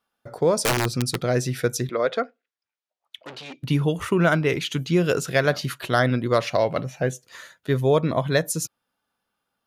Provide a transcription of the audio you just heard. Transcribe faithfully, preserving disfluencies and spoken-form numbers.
Kurs, also das sind so dreißig, vierzig Leute. Und die, die Hochschule, an der ich studiere, ist relativ klein und überschaubar. Das heißt, wir wurden auch letztes